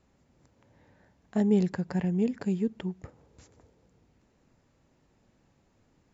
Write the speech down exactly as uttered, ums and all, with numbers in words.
амелька карамелька ютуб